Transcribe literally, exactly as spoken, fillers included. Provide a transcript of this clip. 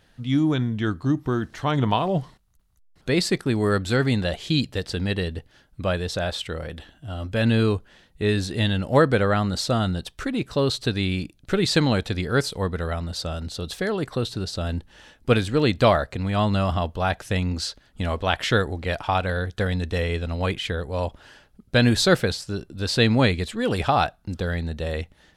you and your group are trying to model? Basically, we're observing the heat that's emitted by this asteroid. Uh, Bennu is in an orbit around the sun that's pretty close to the, pretty similar to the Earth's orbit around the sun. So it's fairly close to the sun, but it's really dark. And we all know how black things, you know, a black shirt will get hotter during the day than a white shirt. Well, Bennu's surface, the, the same way, gets really hot during the day.